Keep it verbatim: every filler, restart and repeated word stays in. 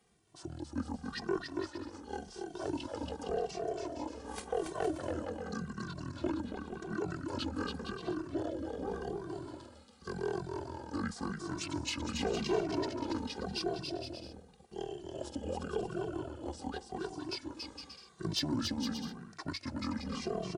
from the bigger perspective of how does it come across, how, how, how individually play it, I mean, guys and guys play it well, well, well, and then uh, Eddie Freddie, for instance, he's always out there to play this one song uh, off the Morning Hour, our first records, and it's a really, really twisted, weird song.